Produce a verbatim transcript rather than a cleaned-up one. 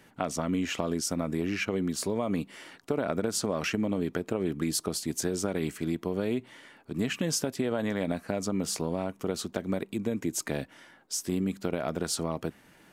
a zamýšľali sa nad Ježišovými slovami, ktoré adresoval Šimonovi Petrovi v blízkosti Cézarei Filipovej, v dnešnej stati Evanjelia nachádzame slová, ktoré sú takmer identické s tými, ktoré adresoval Petr.